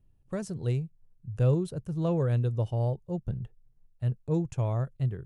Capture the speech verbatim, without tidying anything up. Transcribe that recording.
Presently, those at the lower end of the hall opened, and Otar entered.